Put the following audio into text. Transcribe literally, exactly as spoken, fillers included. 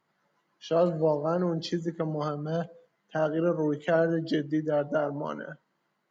شاید واقعاً اون چیزی که مهمه تغییر رویکرد جدی در درمانه.